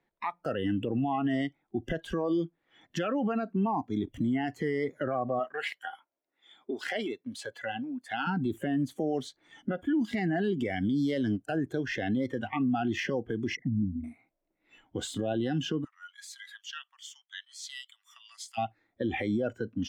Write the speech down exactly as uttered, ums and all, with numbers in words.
عقرين درمانة وبترول جارو بنت ماطي لبنياتي رابا رشقة وخيلة مسترانوتا ديفنس فورس مبلوخين القامية لنقلتا وشانيتا دعما للشوبة بوش أمينة واستراليا مشو برا الاسرخ مشاقر صوبة نسيق مخلصتا الهيارتت مش